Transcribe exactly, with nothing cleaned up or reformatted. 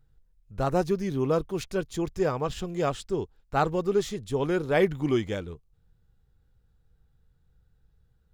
দাদা যদি রোলারকোস্টার চড়তে আমার সঙ্গে আসত, তার বদলে সে জলের রাইডগুলোয় গেল।